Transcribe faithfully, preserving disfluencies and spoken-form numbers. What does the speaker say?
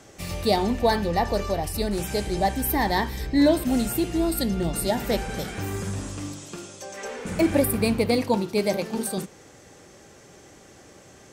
que aun cuando la corporación esté privatizada, los municipios no se afecten. El presidente del Comité de Recursos